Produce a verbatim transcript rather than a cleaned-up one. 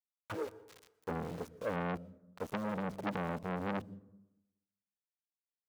Das, äh, das